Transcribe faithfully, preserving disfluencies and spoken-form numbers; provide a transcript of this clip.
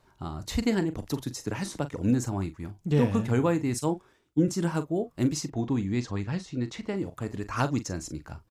아, 최대한의 법적 조치들을 할 수밖에 없는 상황이고요. 예. 또 그 결과에 대해서 인지를 하고 엠비씨 보도 이후에 저희가 할 수 있는 최대한의 역할들을 다 하고 있지 않습니까?